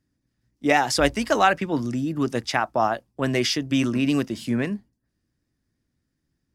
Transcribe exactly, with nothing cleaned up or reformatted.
Yeah, so I think a lot of people lead with a chatbot when they should be leading with a human.